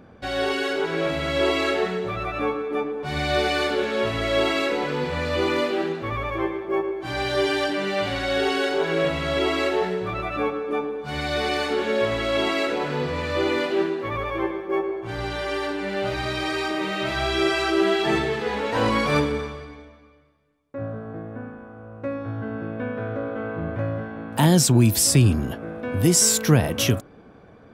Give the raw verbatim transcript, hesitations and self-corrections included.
As we've seen, this stretch of